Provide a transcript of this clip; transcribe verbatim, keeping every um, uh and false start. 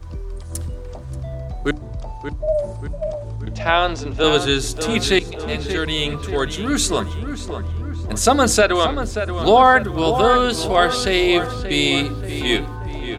Towns and villages teaching and journeying toward Jerusalem. And someone said to him, Lord, will those who are saved be few?